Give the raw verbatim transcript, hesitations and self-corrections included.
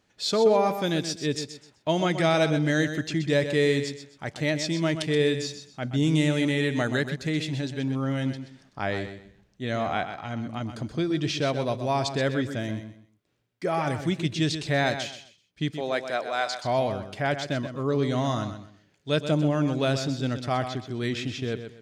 So often it's, it's, oh my God, I've been married for two decades. I can't see my kids. I'm being alienated. My reputation has been ruined. I, you know, I, I'm, I'm completely disheveled. I've lost everything. God, if we could just catch people like that last caller, catch them early on, let them learn the lessons in a toxic relationship,